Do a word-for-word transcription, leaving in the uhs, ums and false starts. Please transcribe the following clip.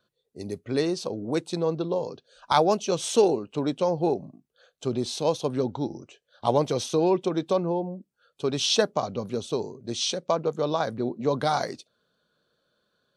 in the place of waiting on the Lord. I want your soul to return home to the source of your good. I want your soul to return home to the shepherd of your soul, the shepherd of your life, the, your guide.